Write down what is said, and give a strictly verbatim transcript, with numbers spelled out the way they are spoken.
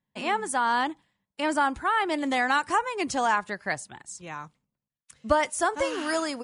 Amazon, Amazon Prime, and they're not coming until after Christmas. Yeah. But something really